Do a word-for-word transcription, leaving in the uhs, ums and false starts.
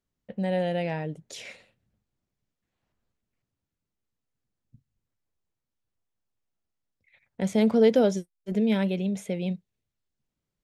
Nerelere geldik? Ya senin kolayı da özledim ya. Geleyim bir seveyim.